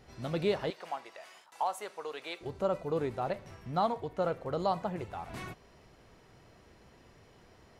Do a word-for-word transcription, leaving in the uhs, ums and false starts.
ನಮಗೆ ಹೈಕಮಾಂಡ್ ಇದೆ, ಆಸೆ ಪಡೋರಿಗೆ ಉತ್ತರ ಕೊಡೋರಿದ್ದಾರೆ, ನಾನು ಉತ್ತರ ಕೊಡಲ್ಲ ಅಂತ ಹೇಳಿದ್ದಾರೆ.